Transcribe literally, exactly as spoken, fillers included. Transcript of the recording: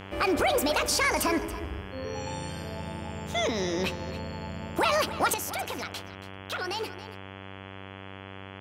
and brings me that charlatan. Hmm. Well, what a stroke of luck. Come on then.